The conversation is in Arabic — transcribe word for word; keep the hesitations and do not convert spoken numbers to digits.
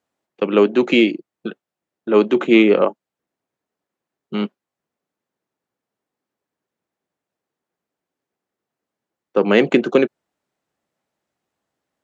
طب لو ادوكي لو ادوكي اه مم. طب ما يمكن تكوني